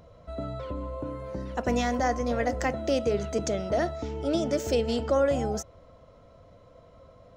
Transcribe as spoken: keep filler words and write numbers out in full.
അപ്പോൾ ഞാൻ അതിനിവിടെ കട്ട് ചെയ്ത് എടുത്തിട്ടുണ്ട്. ഇനി ഇത് ഫെവിക്കോൾ യൂസ്